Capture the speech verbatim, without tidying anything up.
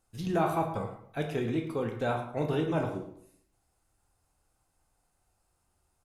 Villars-Rapin accueille l'école d'art André Malraux.